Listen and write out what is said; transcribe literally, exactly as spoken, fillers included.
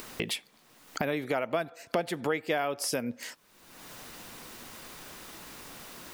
I know you've got a bunch bunch of breakouts and